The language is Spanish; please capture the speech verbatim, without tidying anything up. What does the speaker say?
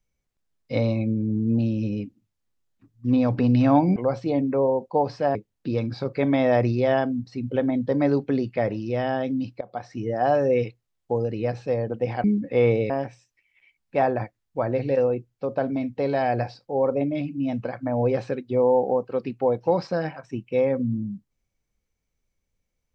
En mi, mi opinión, lo haciendo cosas, pienso que me daría, simplemente me duplicaría en mis capacidades, podría ser dejar eh, que a las cuales le doy totalmente la- las órdenes mientras me voy a hacer yo otro tipo de cosas, así que... mm,